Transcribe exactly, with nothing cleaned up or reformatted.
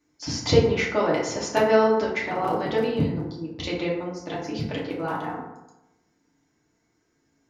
Ze střední školy se stavěl do čela lidových hnutí při demonstracích proti vládám.